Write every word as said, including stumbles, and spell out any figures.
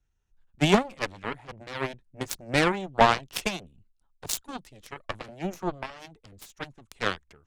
The young editor had married Miss Mary Y. Cheney, a schoolteacher of unusual mind and strength of character.